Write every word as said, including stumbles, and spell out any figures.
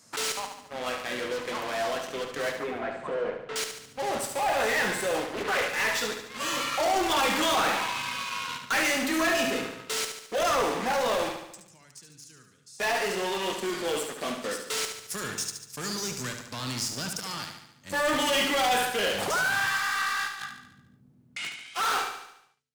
I don't like how you're looking away. I want you to look directly into my soul. Well, it's five A M, so we might actually... Oh my god! I didn't do anything! Whoa! Hello! That is a little too close for comfort. First, firmly grip Bonnie's left eye. And firmly grasp it!